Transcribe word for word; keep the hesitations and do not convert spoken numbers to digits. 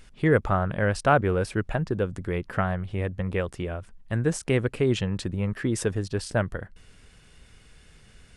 Hereupon Aristobulus repented of the great crime he had been guilty of, and this gave occasion to the increase of his distemper.